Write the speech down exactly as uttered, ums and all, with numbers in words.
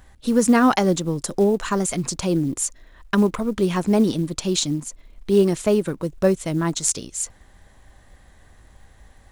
He was now eligible to all palace entertainments, and would probably have many invitations, being a favourite with both their majesties.